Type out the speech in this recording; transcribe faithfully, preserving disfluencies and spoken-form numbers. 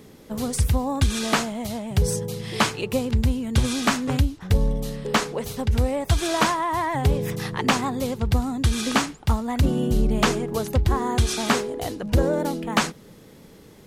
I was formless. You gave me a new name with a breath of life. I now live abundantly. All I needed was the power and the blood on kind.